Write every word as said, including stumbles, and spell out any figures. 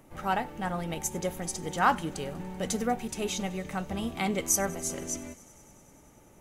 Product not only makes the difference to the job you do, but to the reputation of your company and its services.